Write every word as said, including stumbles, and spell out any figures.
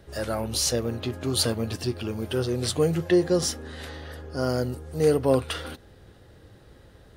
around seventy to seventy-three kilometers, and it's going to take us uh, near about